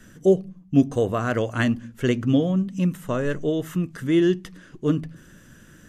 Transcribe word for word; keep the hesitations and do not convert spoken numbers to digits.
O Mucovado, ein Phlegmon im Feuerofen quillt und